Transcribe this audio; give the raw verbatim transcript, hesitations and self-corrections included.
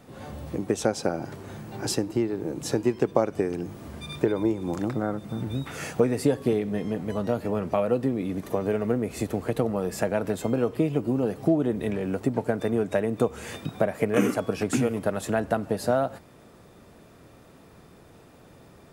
empezás a, a sentir, sentirte parte del, de lo mismo, ¿no? Claro, claro. Uh-huh. Hoy decías que, me, me, me contabas que, bueno, Pavarotti, y cuando te lo nombré me hiciste un gesto como de sacarte el sombrero. ¿Qué es lo que uno descubre en, en los tipos que han tenido el talento para generar esa proyección internacional tan pesada?